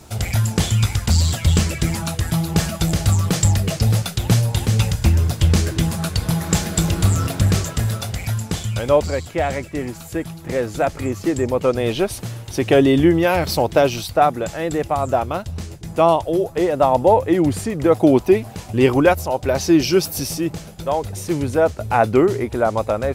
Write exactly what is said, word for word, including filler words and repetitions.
Une autre caractéristique très appréciée des motoneigistes, c'est que les lumières sont ajustables indépendamment d'en haut et d'en bas et aussi de côté. Les roulettes sont placées juste ici. Donc, si vous êtes à deux et que la motoneige